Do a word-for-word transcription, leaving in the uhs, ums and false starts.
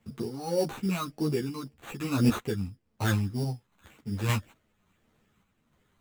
또 품에 안고 내려놓지를 않으시더니 아이고 이제